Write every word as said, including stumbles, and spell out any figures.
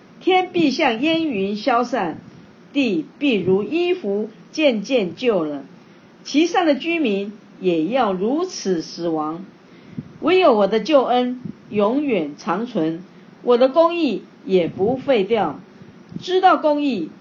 天必像烟云消散，地必如衣服渐渐旧了，其上的居民也要如此死亡。唯有我的救恩永远长存，我的公义也不废掉。知道公义